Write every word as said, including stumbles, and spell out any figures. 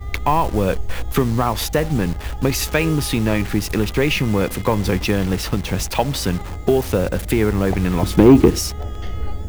artwork from Ralph Steadman, most famously known for his illustration work for gonzo journalist Hunter S. Thompson, author of Fear and Loathing in Las Vegas.